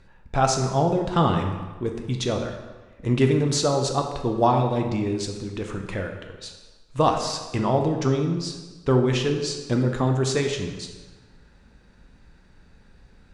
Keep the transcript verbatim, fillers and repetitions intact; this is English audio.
passing all their time with each other and giving themselves up to the wild ideas of their different characters. Thus, in all their dreams, their wishes, and their conversations,